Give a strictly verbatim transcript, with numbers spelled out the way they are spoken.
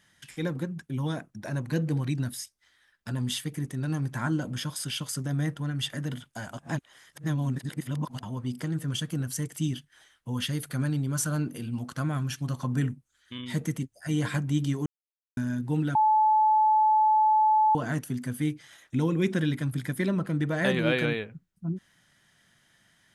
مشكله بجد، اللي هو انا بجد مريض نفسي. انا مش فكره ان انا متعلق بشخص، الشخص ده مات وانا مش قادر اتقل. هو في لاب- هو بيتكلم في مشاكل نفسيه كتير. هو شايف كمان ان مثلا المجتمع مش متقبله. مم. حته ان اي حد يجي يقول جمله، هو قاعد في الكافيه، اللي هو الويتر اللي كان في الكافيه لما كان بيبقى قاعد ايوه ايوه وكان ايوه.